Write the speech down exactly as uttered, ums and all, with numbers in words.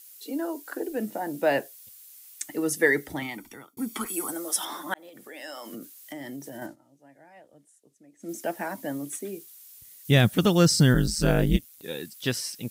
you know, could have been fun, but it was very planned. But they're like, we put you in the most haunted room. And uh, I was like, all right, let's let's make some stuff happen. Let's see. Yeah, for the listeners, uh, you uh, just in